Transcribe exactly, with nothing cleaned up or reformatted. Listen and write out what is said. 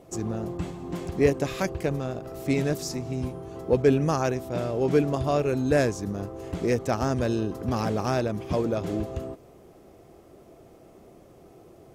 ليتحكم في نفسه وبالمعرفة وبالمهارة اللازمة ليتعامل مع العالم حوله